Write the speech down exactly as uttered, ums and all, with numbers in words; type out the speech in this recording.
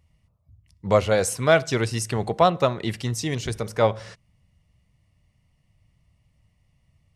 бажає смерті російським окупантам, і в кінці він щось там сказав: